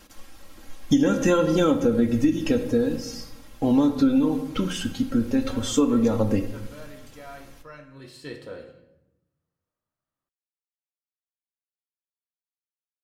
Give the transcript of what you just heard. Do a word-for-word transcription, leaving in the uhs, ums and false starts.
Il intervient avec délicatesse en maintenant tout ce qui peut être sauvegardé.